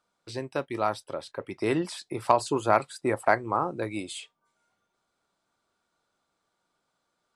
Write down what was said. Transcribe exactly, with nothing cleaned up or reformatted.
Presenta pilastres, capitells i falsos arcs diafragma de guix.